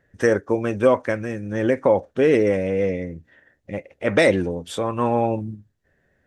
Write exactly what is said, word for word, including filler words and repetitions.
per come gioca ne- nelle coppe è, è- è bello. Sono